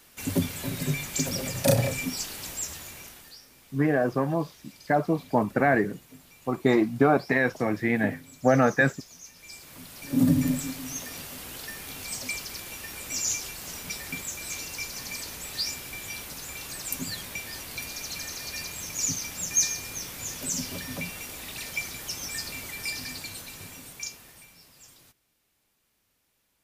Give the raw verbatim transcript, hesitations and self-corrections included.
Mira, somos casos contrarios, porque yo detesto el cine. Bueno, detesto.